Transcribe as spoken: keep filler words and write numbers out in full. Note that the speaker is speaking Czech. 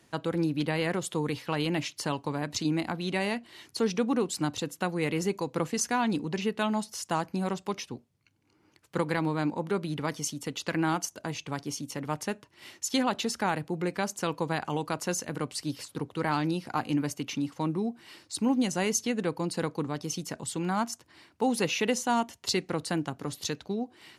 Mandatorní výdaje rostou rychleji než celkové příjmy a výdaje, což do budoucna představuje riziko pro fiskální udržitelnost státního rozpočtu. V programovém období dva tisíce čtrnáct až dva tisíce dvacet stihla Česká republika z celkové alokace z evropských strukturálních a investičních fondů smluvně zajistit do konce roku dva tisíce osmnáct pouze šedesát tři procent prostředků,